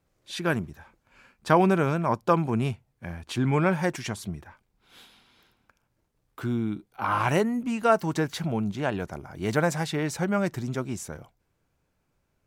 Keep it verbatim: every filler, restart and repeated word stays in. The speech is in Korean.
시간입니다. 자, 오늘은 어떤 분이 질문을 해주셨습니다. 그 알앤비가 도대체 뭔지 알려달라. 예전에 사실 설명해 드린 적이 있어요.